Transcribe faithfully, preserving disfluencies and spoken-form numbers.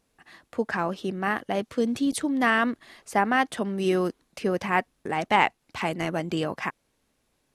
ภูเขาหิมะและพื้นที่ชุ่มน้ำสามารถชมวิวทิวทัศน์หลายแบบภายในวันเดียวค่ะ